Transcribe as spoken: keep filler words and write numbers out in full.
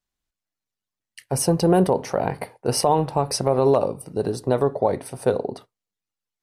A sentimental track, the song talks about a love that is never quite fulfilled.